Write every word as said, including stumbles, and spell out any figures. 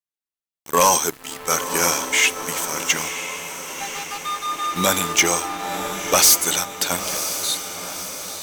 راه بی برگشت بی فرجام. من اینجا بس دلم تنگ است،